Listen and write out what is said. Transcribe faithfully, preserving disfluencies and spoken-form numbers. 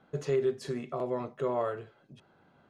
gravitated to the avant-garde